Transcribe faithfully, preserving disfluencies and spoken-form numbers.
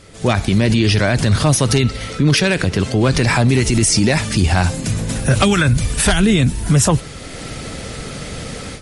واعتماد إجراءات خاصة بمشاركة القوات الحاملة للسلاح فيها. أولا فعليا